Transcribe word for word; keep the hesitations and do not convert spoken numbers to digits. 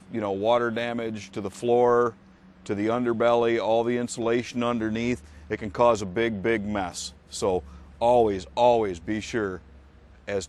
you know, water damage to the floor, to the underbelly, all the insulation underneath. It can cause a big, big mess. So always, always be sure as